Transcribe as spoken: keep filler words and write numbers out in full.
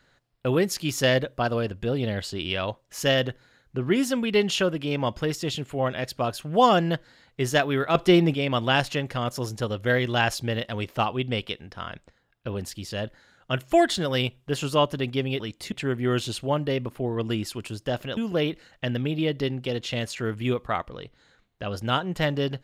Owinski said, by the way, the billionaire C E O, said, the reason we didn't show the game on PlayStation four and Xbox One is that we were updating the game on last-gen consoles until the very last minute, and we thought we'd make it in time, Owinski said. Unfortunately, this resulted in giving it to reviewers just one day before release, which was definitely too late, and the media didn't get a chance to review it properly. That was not intended.